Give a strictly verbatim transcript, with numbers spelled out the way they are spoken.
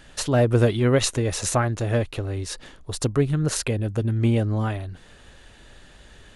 This labour that Eurystheus assigned to Hercules was to bring him the skin of the Nemean lion.